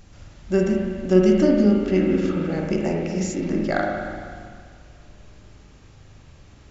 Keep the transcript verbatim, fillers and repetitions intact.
The, the little girl played with her rabbit and geese in the yard.